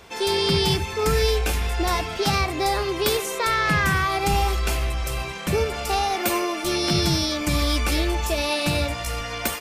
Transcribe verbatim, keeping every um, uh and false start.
Chipui, mă pierd în visare, cum heruvimii din cer.